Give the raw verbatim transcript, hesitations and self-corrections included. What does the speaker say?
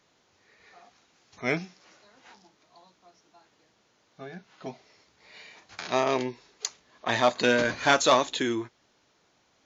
When? All across the back here. Oh yeah, cool. Um, I have to hats off to